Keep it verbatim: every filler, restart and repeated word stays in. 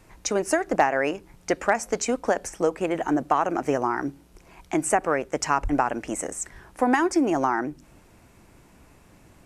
To insert the battery, depress the two clips located on the bottom of the alarm and separate the top and bottom pieces. For mounting the alarm,